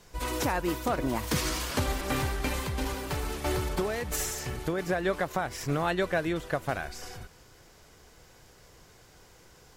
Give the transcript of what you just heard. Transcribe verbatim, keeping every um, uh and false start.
Xavifornia. Tu ets, tu ets allò que fas, no allò que dius que faràs.